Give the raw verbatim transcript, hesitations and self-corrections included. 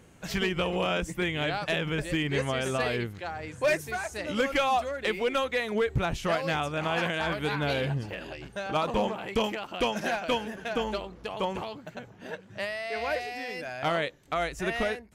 Actually, the worst thing I've yep. ever this, seen this in my life. Safe, guys. Well, this is safe. Look up. If we're not getting whiplash right no, now, then I don't even know. Like donk, donk, donk, donk, donk, donk, donk. Hey, why is he doing that? All right, all right. So the question.